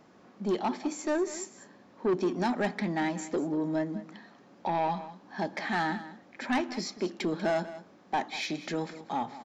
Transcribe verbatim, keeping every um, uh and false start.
The officers, who did not recognize the woman or her car, tried to speak to her, but she drove off.